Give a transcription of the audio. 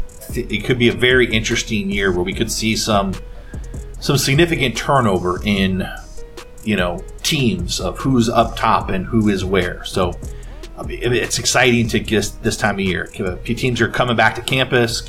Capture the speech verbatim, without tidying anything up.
it could be a very interesting year where we could see some some significant turnover in, you know, teams of who's up top and who is where. So I mean, it's exciting to get this time of year. Teams are coming back to campus.